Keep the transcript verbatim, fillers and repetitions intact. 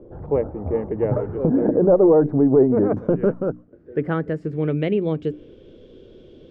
clicked and came together. Just in other words, we winged it. Yeah. The contest is one of many launches